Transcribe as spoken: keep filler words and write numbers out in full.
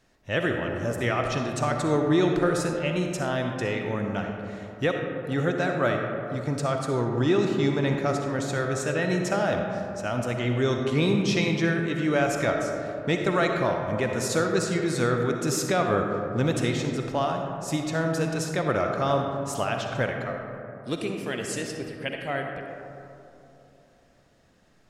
Everyone has the option to talk to a real person anytime, day or night. Yep, you heard that right. You can talk to a real human in customer service at any time. Sounds like a real game changer if you ask us. Make the right call and get the service you deserve with Discover. Limitations apply. See terms at discover.com slash credit card. Looking for an assist with your credit card?